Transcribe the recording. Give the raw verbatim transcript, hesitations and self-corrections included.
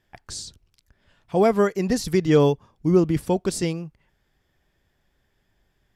X. However, in this video, we will be focusing